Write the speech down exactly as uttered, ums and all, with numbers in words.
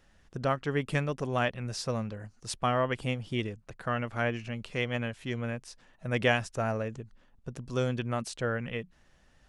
The doctor rekindled the light in the cylinder. The spiral became heated. The current of hydrogen came in in a few minutes, and the gas dilated, but the balloon did not stir an it.